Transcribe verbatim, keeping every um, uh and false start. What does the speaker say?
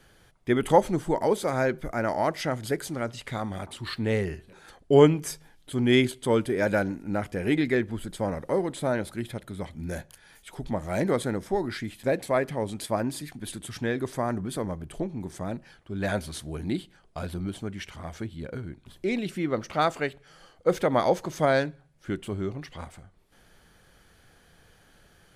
Der Betroffene fuhr außerhalb einer Ortschaft sechsunddreißig Kilometer pro Stunde zu schnell. Und zunächst sollte er dann nach der Regelgeldbuße zweihundert Euro zahlen. Das Gericht hat gesagt, ne, ich guck mal rein, du hast ja eine Vorgeschichte. Seit zweitausendzwanzig bist du zu schnell gefahren, du bist auch mal betrunken gefahren, du lernst es wohl nicht, also müssen wir die Strafe hier erhöhen. Das ist ähnlich wie beim Strafrecht, öfter mal aufgefallen, führt zur höheren Strafe.